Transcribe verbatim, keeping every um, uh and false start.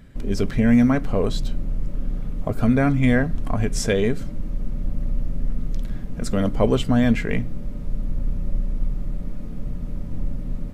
is appearing in my post. I'll come down here, I'll hit save. It's going to publish my entry.